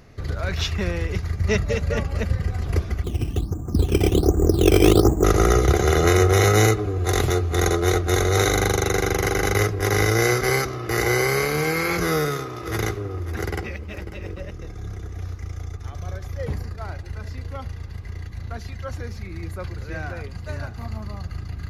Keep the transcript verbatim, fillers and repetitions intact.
Okay. Tasitwa tasitwa sesi sa kursi.